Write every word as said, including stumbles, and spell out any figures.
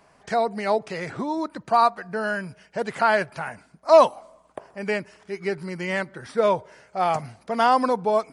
Told me, okay, who the prophet during Hezekiah's time? Oh, and then it gives me the answer. So, um, phenomenal book.